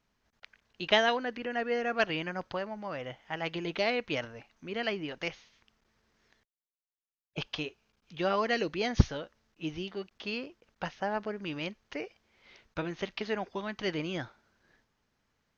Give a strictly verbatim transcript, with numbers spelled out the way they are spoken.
Y cada una tira una piedra para arriba y no nos podemos mover. A la que le cae pierde. Mira la idiotez. Es que yo ahora lo pienso y digo qué pasaba por mi mente para pensar que eso era un juego entretenido.